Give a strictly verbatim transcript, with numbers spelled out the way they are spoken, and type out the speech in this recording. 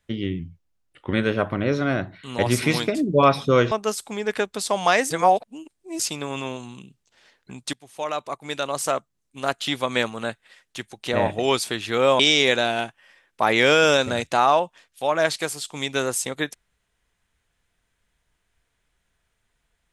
E comida japonesa, né? É Nossa, difícil muito. quem gosta hoje. Uma das comidas que o pessoal mais mal, assim, no, no- tipo, fora a a comida nossa nativa mesmo, né? Tipo, que é o É, arroz, feijão, feira, baiana e é. tal. Fora, acho que essas comidas assim, eu acredito